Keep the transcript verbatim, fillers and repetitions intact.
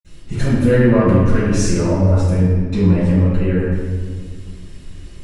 He could very well be Privy Seal unless they do make him appear.